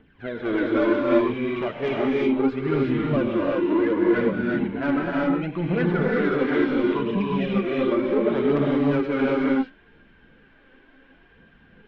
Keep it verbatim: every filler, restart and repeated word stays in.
En conferencia de prensa,